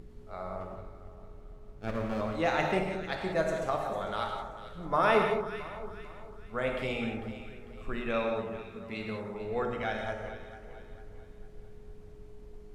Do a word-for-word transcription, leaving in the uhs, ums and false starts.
Um, I don't know. Yeah, I think I think that's a tough one. I, my ranking credo would be to reward the guy that had the